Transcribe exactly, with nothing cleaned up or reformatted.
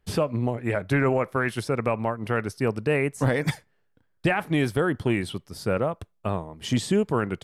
Something more, yeah, due to what Fraser said about Martin trying to steal the dates. Right. Daphne is very pleased with the setup. Um, she's super into